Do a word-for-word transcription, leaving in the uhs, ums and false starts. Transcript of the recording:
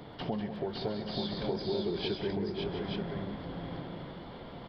twenty-four cents plus a little bit of shipping.